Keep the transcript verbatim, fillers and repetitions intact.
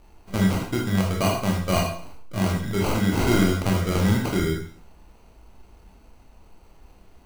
嗯，最重要的大放大啊，这个是是他们的名字。